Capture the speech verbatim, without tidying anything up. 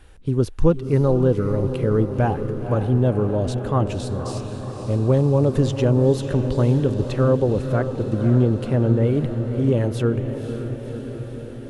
He was put in a litter and carried back, but he never lost consciousness. And when one of his generals complained of the terrible effect of the Union cannonade, he answered,